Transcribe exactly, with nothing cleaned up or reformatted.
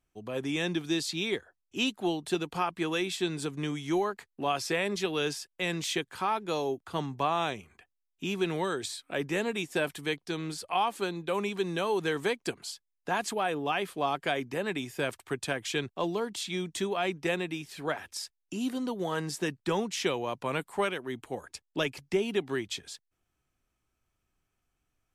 by the end of this year, equal to the populations of New York, Los Angeles, and Chicago combined. Even worse, identity theft victims often don't even know they're victims. That's why LifeLock Identity Theft Protection alerts you to identity threats, even the ones that don't show up on a credit report, like data breaches,